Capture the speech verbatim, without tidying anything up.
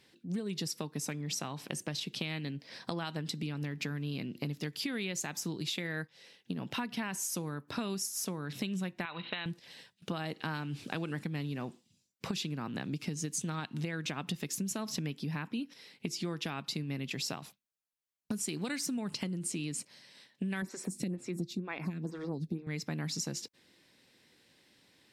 really just focus on yourself as best you can and allow them to be on their journey. And, and if they're curious, absolutely share, you know, podcasts or posts or things like that with them. But um, I wouldn't recommend, you know, pushing it on them, because it's not their job to fix themselves to make you happy. It's your job to manage yourself. Let's see. What are some more tendencies, narcissist tendencies that you might have as a result of being raised by a narcissist?